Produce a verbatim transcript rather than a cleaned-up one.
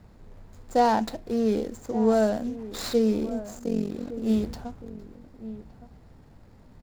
That is when she sees it.